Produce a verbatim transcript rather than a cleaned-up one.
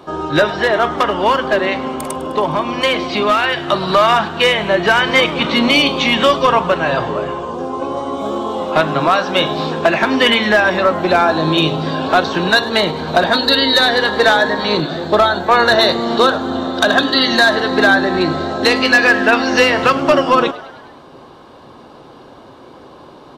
लफ्ज़ रब पर गौर करें तो हमने सिवाय अल्लाह के न जाने कितनी चीजों को रब बनाया हुआ है। हर नमाज में अल्हम्दुलिल्लाह रब्बिल आलमीन, हर सुन्नत में अल्हम्दुलिल्लाह रब्बिल आलमीन, कुरान पढ़ रहे तो अल्हम्दुलिल्लाह रब्बिल आलमीन। लेकिन अगर लफ्ज़ रब पर गौर